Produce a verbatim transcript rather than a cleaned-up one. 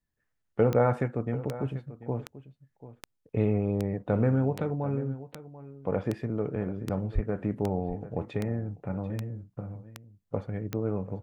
pero cada cierto tiempo escucho esas cosas. Eh, también me gusta como el, por así decirlo, el- la música tipo ochenta noventa, pasa que ahí tuve dos.